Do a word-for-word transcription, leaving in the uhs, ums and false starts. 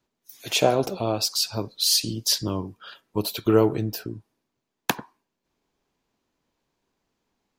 A child asks how seeds know what to grow into.